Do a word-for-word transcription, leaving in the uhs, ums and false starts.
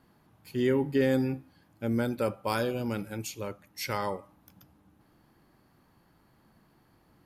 Keoghane, Amanda Byram and Angela Chow.